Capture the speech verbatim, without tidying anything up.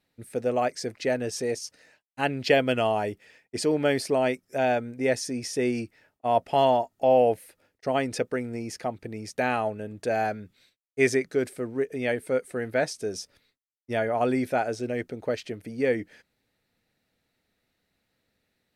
for the likes of Genesis and Gemini. It's almost like um, the S E C are part of trying to bring these companies down. And um, is it good for you know for, for investors? You know, I'll leave that as an open question for you.